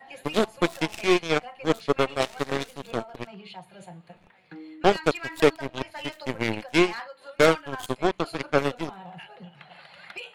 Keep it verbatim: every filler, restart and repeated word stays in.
в посещениях Господа нашего Иисуса Христа. Он, как и всякий благочестивый людей, каждую субботу приходил